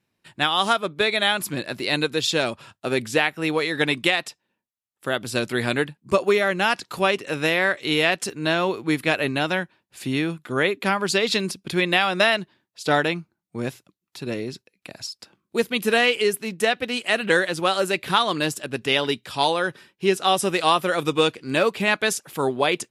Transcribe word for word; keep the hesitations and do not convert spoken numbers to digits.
Now, I'll have a big announcement at the end of the show of exactly what you're going to get for episode three hundred, but we are not quite there yet. No, we've got another few great conversations between now and then, starting with today's guest. With me today is the deputy editor as well as a columnist at the Daily Caller. He is also the author of the book No Campus for White